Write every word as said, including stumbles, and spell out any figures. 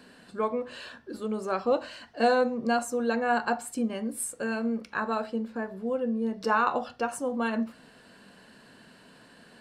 Vloggen, so eine Sache, ähm, nach so langer Abstinenz. Ähm, aber auf jeden Fall wurde mir da auch das nochmal empfohlen.